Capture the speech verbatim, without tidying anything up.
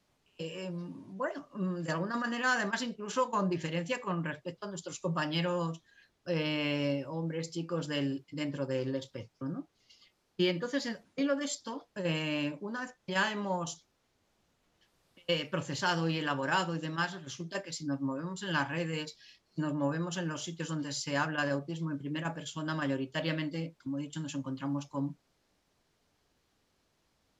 Eh, bueno, de alguna manera, además, incluso con diferencia con respecto a nuestros compañeros eh, hombres, chicos del, dentro del espectro, ¿no? Y entonces, en hilo de esto, eh, una vez que ya hemos eh, procesado y elaborado y demás, resulta que si nos movemos en las redes, si nos movemos en los sitios donde se habla de autismo en primera persona, mayoritariamente, como he dicho, nos encontramos con